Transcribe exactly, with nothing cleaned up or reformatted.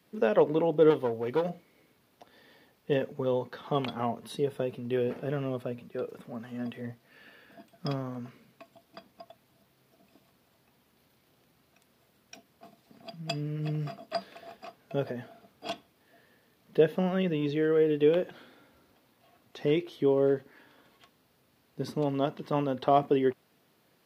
give that a little bit of a wiggle, it will come out. See if I can do it. I don't know if I can do it with one hand here. Um, mm, okay. Definitely the easier way to do it. Take your, this little nut that's on the top of your